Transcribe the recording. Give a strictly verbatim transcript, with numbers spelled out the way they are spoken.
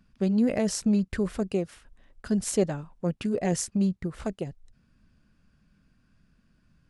When you ask me to forgive, consider what you ask me to forget.